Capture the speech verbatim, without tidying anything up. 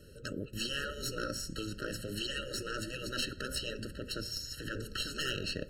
Tam wielu z nas, drodzy Państwo, wielu z nas, wielu z naszych pacjentów podczas wywiadów przyznaje się,